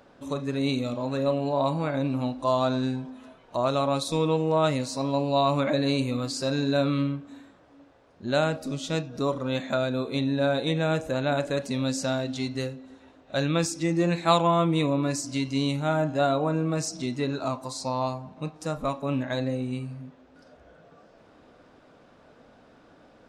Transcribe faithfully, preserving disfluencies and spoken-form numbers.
الخدري رضي الله عنه قال قال رسول الله صلى الله عليه وسلم لا تشد الرحال إلا إلى ثلاثة مساجد المسجد الحرام ومسجدي هذا والمسجد الأقصى متفق عليه.